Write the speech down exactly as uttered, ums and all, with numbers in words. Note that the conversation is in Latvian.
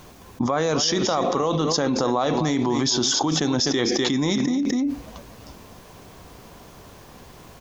Vai ar šitā producenta laipnību visas kuķenes tiek kinītī?